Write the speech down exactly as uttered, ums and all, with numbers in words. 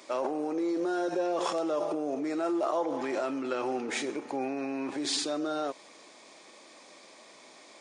أروني ماذا خلقوا من الأرض أم لهم شرك في السماء